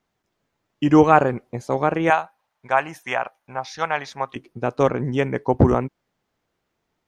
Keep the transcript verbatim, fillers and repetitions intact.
Hirugarren ezaugarria, galiziar nazionalismotik datorren jende kopuru handia da.